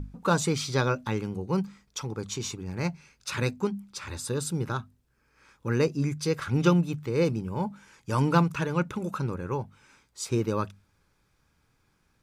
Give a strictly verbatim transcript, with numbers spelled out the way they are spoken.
가수의 시작을 알린 곡은 천구백칠십일 년에 잘했군 잘했어였습니다. 원래 일제강점기 때의 민요 영감 타령을 편곡한 노래로 세대와